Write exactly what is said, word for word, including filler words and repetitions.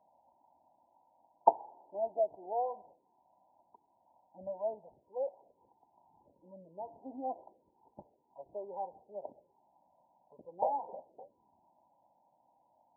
Now you got your logs, and they're ready to split. And in the next video, I'll show you how to split them. But for now,